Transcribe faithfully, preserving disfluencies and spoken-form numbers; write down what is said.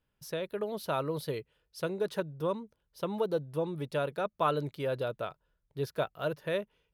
सैकड़ों सालों से संगच्छध्वं संवदध्वं विचार का पालन किया जाता, जिसका अर्थ है